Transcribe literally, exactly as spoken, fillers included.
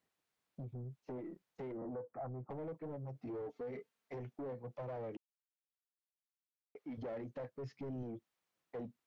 Ujú. Sí, sí, lo- a mí como lo que me motivó fue el juego para ver y ya ahorita pues que el, el